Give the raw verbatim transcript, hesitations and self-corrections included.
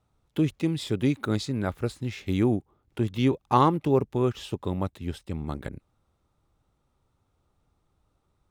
تُہۍ تِم سیٚودُیے کٲنٛسہِ نفرس نِش ہیٚیِو تُہۍ دِیِو عام طور پٲٹھۍ سُہ قۭمتھ یُس تِم منگن۔